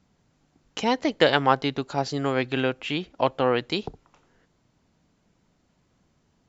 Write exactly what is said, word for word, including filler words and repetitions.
Can I take the M R T to Casino Regulatory Authority?